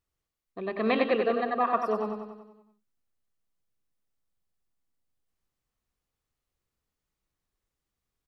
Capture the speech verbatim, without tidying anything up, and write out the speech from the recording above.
ولا اكمل لك اللي قبل انا بقى حافظاهم؟